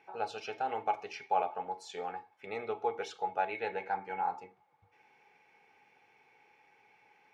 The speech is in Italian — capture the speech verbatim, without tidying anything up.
La società non partecipò alla promozione, finendo poi per scomparire dai campionati.